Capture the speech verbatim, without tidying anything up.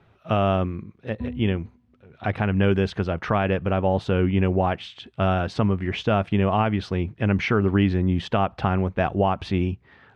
um, you know, I kind of know this because I've tried it, but I've also, you know, watched uh, some of your stuff, you know, obviously, and I'm sure the reason you stopped tying with that W O P S I